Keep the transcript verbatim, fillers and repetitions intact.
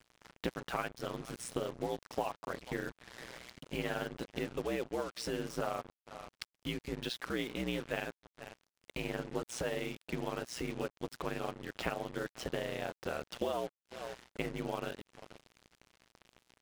different time zones. It's the world clock right here. And it, the way it works is uh, you can just create any event. And let's say you want to see what, what's going on in your calendar today at uh, twelve, and you want to